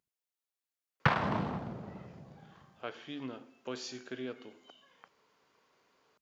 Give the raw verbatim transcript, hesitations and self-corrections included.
афина по секрету